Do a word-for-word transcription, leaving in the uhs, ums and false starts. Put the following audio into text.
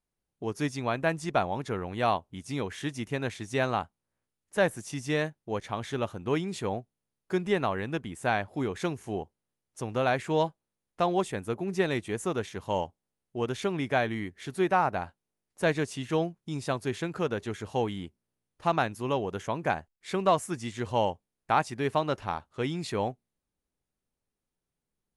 我最近玩单机版王者荣耀已经有十几天的时间了，在此期间，我尝试了很多英雄，跟电脑人的比赛互有胜负。总的来说，当我选择弓箭类角色的时候，我的胜利概率是最大的。在这其中，印象最深刻的就是后羿，他满足了我的爽感。升到四级之后，打起对方的塔和英雄，